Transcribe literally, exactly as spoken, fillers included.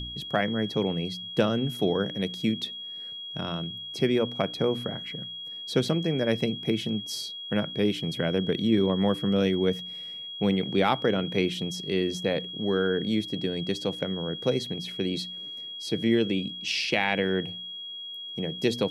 his primary total knee, done for an acute um, tibial plateau fracture. So something that I think patients, or not patients rather, but you are more familiar with when you, we operate on patients is that we're used to doing distal femoral replacements for these severely shattered, you know, distal